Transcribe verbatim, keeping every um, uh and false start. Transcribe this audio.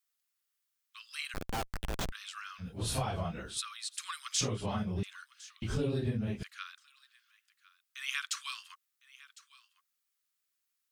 The leader after yesterday's round was five under, so he's twenty-one strokes behind the leader. He clearly didn't make the cut. And he had a twelve.